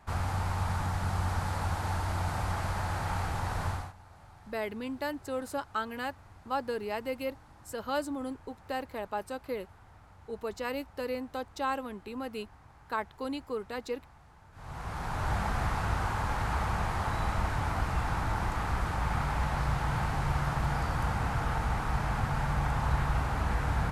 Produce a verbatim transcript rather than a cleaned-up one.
badminton चडसो आंगणांत वा दर्यादेगेर सहज म्हणून उक्त्यार खेळपाचो खेळ, उपचारीक तरेन तो चार वण्टीं मदीं काटकोनी कोर्टाचेर